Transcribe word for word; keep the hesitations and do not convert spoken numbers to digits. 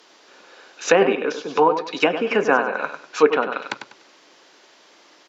Thaddeus bought Yakikazana for Tana.